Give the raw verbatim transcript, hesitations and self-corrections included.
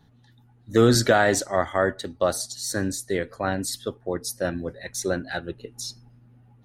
Those guys are hard to bust since their clan supports them with excellent advocates.